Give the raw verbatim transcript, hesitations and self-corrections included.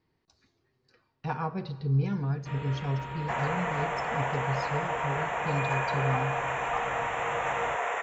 Er arbeitete mehrmals mit dem Schauspieler Alan Bates und Regisseur Harold Pinter zusammen.